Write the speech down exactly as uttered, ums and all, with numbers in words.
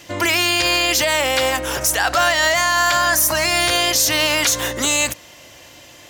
ближе. С тобой я, слышишь, никто